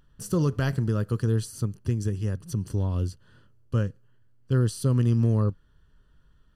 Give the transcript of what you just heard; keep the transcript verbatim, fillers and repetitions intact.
still look back and be like, okay, there's some things that he had some flaws, but there were so many more